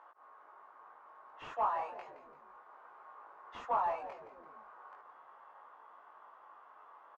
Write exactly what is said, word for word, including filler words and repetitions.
Schweig. Schweig.